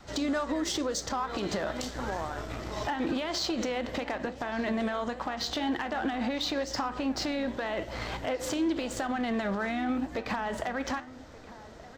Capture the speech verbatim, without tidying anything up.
Do you know who she was talking to? I mean, come on. Um, yes, she did pick up the phone in the middle of the question. I don't know who she was talking to, but it seemed to be someone in the room, because every time